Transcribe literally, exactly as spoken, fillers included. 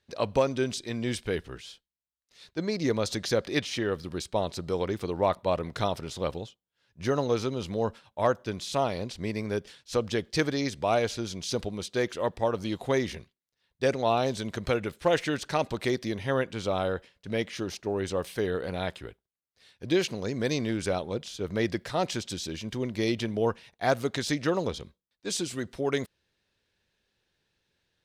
Abundance in newspapers. The media must accept its share of the responsibility for the rock-bottom confidence levels. Journalism is more art than science, meaning that subjectivities, biases, and simple mistakes are part of the equation. Deadlines and competitive pressures complicate the inherent desire to make sure stories are fair and accurate. Additionally, many news outlets have made the conscious decision to engage in more advocacy journalism. This is reporting